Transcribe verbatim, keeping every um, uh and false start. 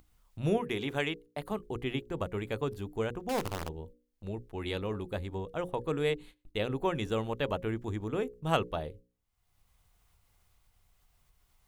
মোৰ ডেলিভাৰীত এখন অতিৰিক্ত বাতৰি কাকত যোগ কৰাটো বৰ ভাল হ'ব! মোৰ পৰিয়ালৰ লোক আহিব আৰু সকলোৱে তেওঁলোকৰ নিজৰ মতে বাতৰি পঢ়িবলৈ ভাল পায়।